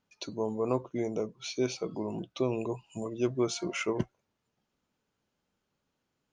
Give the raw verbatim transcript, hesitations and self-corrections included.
Tugomba no kwirinda gusesagura umutungo mu buryo bwose bushoboka.